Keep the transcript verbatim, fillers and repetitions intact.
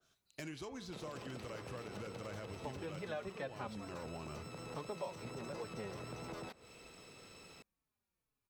And there's always this argument that I try to that, that I have with people เรื่องที่แล้วที่แกทำ marijuana เขาก็บอกจริงๆว่าโอเค